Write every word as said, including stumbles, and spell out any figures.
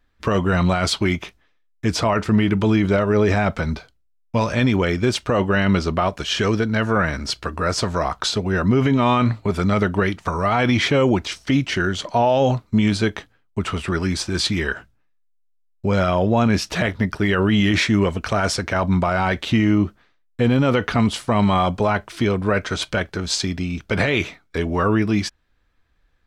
program last week. It's hard for me to believe that really happened. Well, anyway, this program is about the show that never ends, progressive rock. So we are moving on with another great variety show which features all music which was released this year. Well, one is technically a reissue of a classic album by I Q, and another comes from a Blackfield retrospective C D. But hey, they were released.